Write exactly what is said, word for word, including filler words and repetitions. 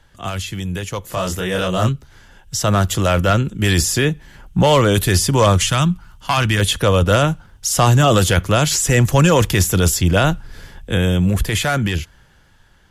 arşivinde çok fazla yer alan sanatçılardan birisi. Mor ve Ötesi bu akşam Harbiye Açık Hava'da sahne alacaklar. Senfoni orkestrasıyla e, muhteşem bir